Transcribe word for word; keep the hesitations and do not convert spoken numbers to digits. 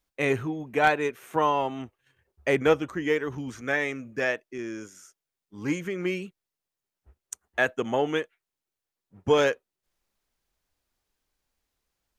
and who got it from another creator whose name that is leaving me at the moment. But